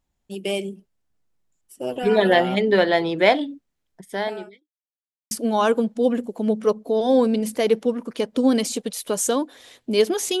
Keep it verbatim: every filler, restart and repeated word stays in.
نيبال. Sim, ela é Sarà... rende ela Nibel? Essa Nibel? um órgão público como o PROCON, o Ministério Público que atua nesse tipo de situação, mesmo assim